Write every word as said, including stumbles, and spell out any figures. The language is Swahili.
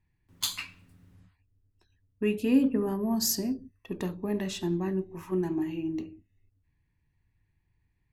Wiki hii Jumamosi tutakwenda shambani kuvuna mahindi.